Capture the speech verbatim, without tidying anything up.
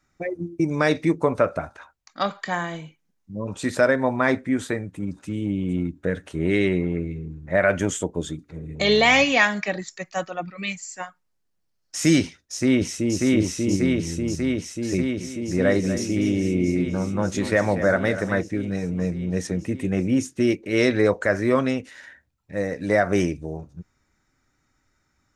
mai, mai più contattata. Ok. Non ci saremmo mai più sentiti perché era giusto così. E Eh, lei ha anche rispettato la promessa? Sì, sì, sì, sì, sì, sì, sì, sì, direi di sì. Non, non ci siamo veramente mai più né, né- né sentiti né visti e le occasioni eh, le avevo.